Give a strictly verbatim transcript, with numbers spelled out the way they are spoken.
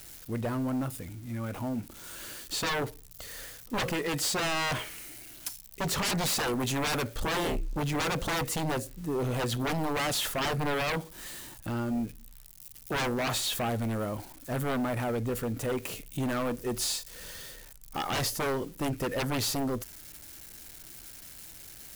we're down one nothing, you know, at home. So, look, it's uh, it's hard to say. Would you rather play? Would you rather play a team that has won the last five in a row, um, or lost five in a row? Everyone might have a different take. You know, it, it's. I still think that every single. T-